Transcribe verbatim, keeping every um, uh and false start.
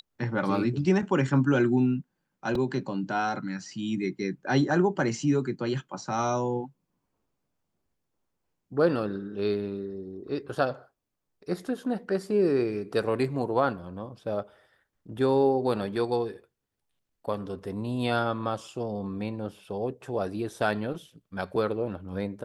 Es verdad. ¿Y tú Sí. tienes, por ejemplo, algún algo que contarme así, de que hay algo parecido que tú hayas pasado? Bueno, el, eh, eh, o sea, esto es una especie de terrorismo urbano, ¿no? O sea, yo, bueno, yo go- cuando tenía más o menos ocho a diez años, me acuerdo, en los noventa